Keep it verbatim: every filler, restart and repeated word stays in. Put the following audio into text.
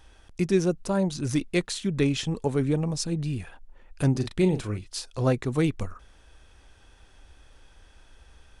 It is at times the exudation of a venomous idea, and it penetrates like a vapor.